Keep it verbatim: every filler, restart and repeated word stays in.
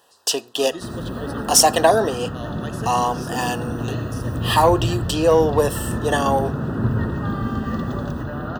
to get a second army? Um, and how do you deal with, you know,